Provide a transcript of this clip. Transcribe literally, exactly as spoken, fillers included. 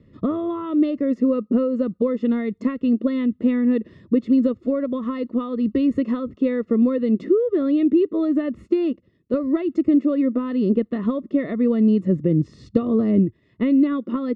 Lawmakers who oppose abortion are attacking Planned Parenthood, which means affordable, high-quality, basic health care for more than two million people is at stake. The right to control your body and get the health care everyone needs has been stolen. And now politicians